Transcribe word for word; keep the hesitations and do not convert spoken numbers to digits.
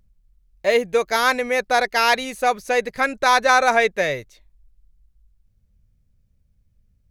एहि दोकानमे तरकारीसभ सदिखन ताजा रहैत अछि।